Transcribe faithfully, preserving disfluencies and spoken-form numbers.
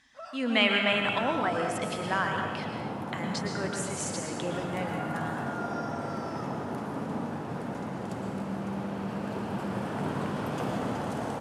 You may remain always if you like, and the good sister gave a no.